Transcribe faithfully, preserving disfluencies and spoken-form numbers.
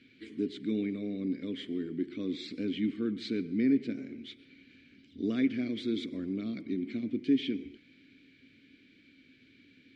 that's going on elsewhere, because, as you've heard said many times, lighthouses are not in competition.